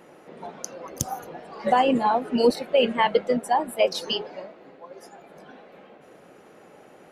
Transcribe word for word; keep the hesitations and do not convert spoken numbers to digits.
By now, most of the inhabitants are Czech people.